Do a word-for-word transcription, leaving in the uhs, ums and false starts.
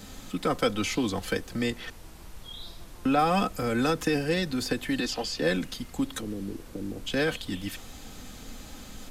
tout un tas de choses en fait. Mais là, euh, l'intérêt de cette huile essentielle qui coûte quand même extrêmement cher, qui est difficile